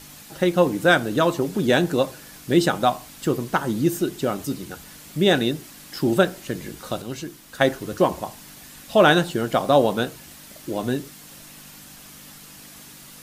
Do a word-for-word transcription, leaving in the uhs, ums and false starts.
Take-Out Exam 的要求不严格，没想到就这么大意一次，就让自己呢面临处分，甚至可能是开除的状况。后来呢，学生找到我们，我们